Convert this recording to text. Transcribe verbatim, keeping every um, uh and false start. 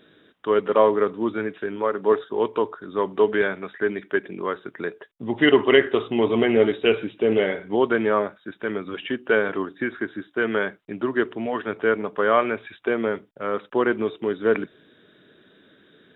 To je Dravograd, Vuzenica in Mariborski otok za obdobje naslednjih petindvajset let. V okviru projekta smo zamenjali vse sisteme vodenja, sisteme zaščite, regulacijske sisteme in druge pomožne ter napajalne sisteme. Sporedno smo izvedli